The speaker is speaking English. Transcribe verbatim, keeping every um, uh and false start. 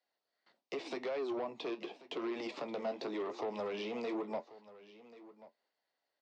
If the guys wanted to really fundamentally reform the regime, they would not